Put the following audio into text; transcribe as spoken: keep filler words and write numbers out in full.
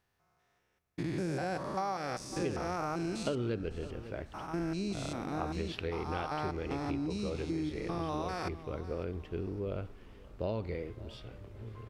You know, a limited effect. Uh, obviously, not too many people go to museums. More people are going to uh, ball games.